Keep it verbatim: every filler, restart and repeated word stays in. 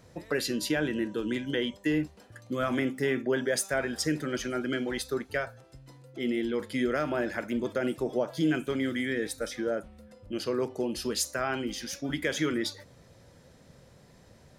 presencial en el dos mil veinte. Nuevamente vuelve a estar el Centro Nacional de Memoria Histórica en el orquideorama del Jardín Botánico Joaquín Antonio Uribe de esta ciudad, no solo con su stand y sus publicaciones,